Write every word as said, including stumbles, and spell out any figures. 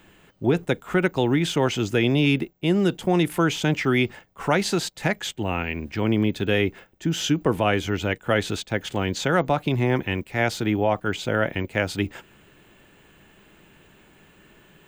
with the critical resources they need in the twenty-first century Crisis Text Line. Joining me today, two supervisors at Crisis Text Line, Sarah Buckingham and Cassidy Walker. Sarah and Cassidy,